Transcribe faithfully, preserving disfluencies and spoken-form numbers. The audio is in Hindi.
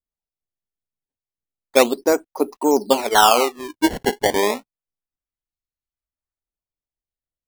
कब तक खुद को बहलाओगी इस तरह?